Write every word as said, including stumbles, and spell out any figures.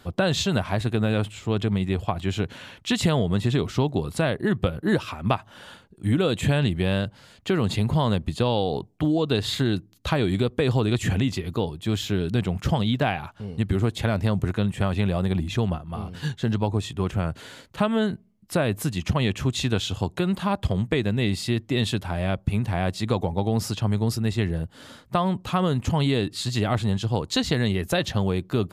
但是呢，还是跟大家说这么一句话，就是之前我们其实有说过，在日本、日韩吧，娱乐圈里边这种情况呢比较多的是，它有一个背后的一个权力结构，就是那种创一代啊。你比如说前两天我不是跟全小新聊那个李秀满嘛，甚至包括许多川，他们在自己创业初期的时候，跟他同辈的那些电视台啊、平台啊、机构、广告公司、唱片公司那些人，当他们创业十几年、二十年之后，这些人也在成为各